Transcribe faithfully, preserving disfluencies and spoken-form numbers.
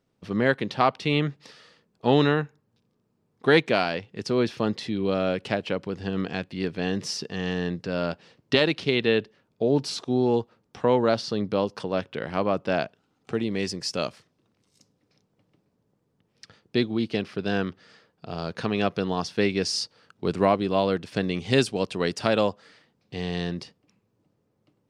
of American Top Team, owner, great guy. It's always fun to uh, catch up with him at the events, and uh, dedicated old school pro wrestling belt collector. How about that? Pretty amazing stuff. Big weekend for them uh, coming up in Las Vegas with Robbie Lawler defending his welterweight title, and